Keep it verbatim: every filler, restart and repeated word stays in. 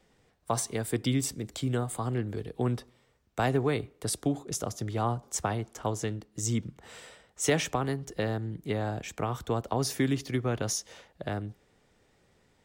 was er für Deals mit China verhandeln würde. Und by the way, das Buch ist aus dem Jahr zweitausendsieben. Sehr spannend, ähm, er sprach dort ausführlich darüber, dass ähm,